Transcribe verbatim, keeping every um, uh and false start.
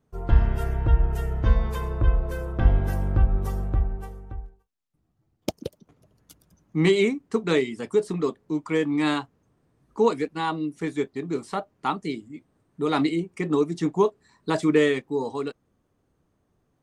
Mỹ thúc đẩy giải quyết xung đột Ukraine-Nga. Quốc hội Việt Nam phê duyệt tuyến đường sắt tám tỷ đô la Mỹ kết nối với Trung Quốc là chủ đề của hội luận